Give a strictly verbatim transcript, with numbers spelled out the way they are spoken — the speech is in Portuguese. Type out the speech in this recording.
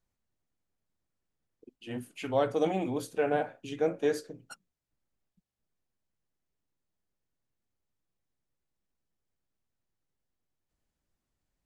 De futebol é toda uma indústria, né? Gigantesca.